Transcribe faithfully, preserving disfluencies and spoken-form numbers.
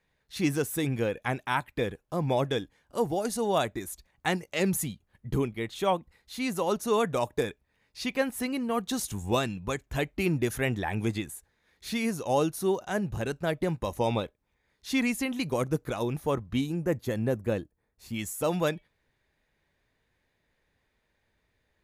She is a singer, an actor, a model, a voiceover artist, an M C. Don't get shocked, she is also a doctor. She can sing in not just one but thirteen different languages. She is also an Bharatnatyam performer. She recently got the crown for being the Jannat Girl. She is someone